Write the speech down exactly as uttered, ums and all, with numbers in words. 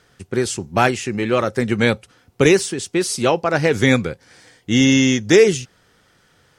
preço baixo e melhor atendimento. Preço especial para revenda. E desde